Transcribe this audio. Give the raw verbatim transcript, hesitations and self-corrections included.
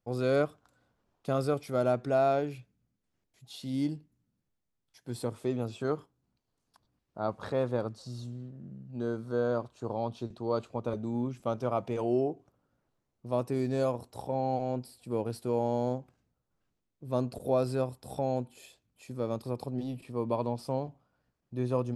onze heures. quinze heures, tu vas à la plage, tu chill, tu peux surfer, bien sûr. Après, vers dix-neuf heures, tu rentres chez toi, tu prends ta douche. vingt heures, apéro. vingt et une heures trente, tu vas au restaurant. vingt-trois heures trente, tu vas, vingt-trois heures trente minutes, tu vas au bar dansant. deux heures du